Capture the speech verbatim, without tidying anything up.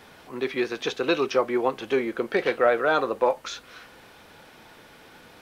And if there's just a little job you want to do, you can pick a graver out of the box,